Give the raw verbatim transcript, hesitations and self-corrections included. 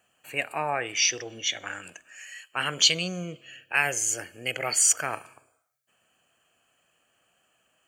آی شروع می شوند و همچنین از نبراسکا.